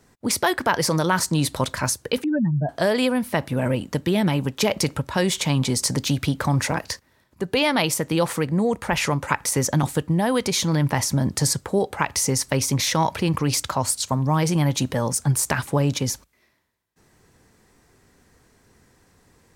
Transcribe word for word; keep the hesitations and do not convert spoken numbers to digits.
We spoke about this on the last news podcast, but if you remember, earlier in February, the B M A rejected proposed changes to the G P contract. The B M A said the offer ignored pressure on practices and offered no additional investment to support practices facing sharply increased costs from rising energy bills and staff wages.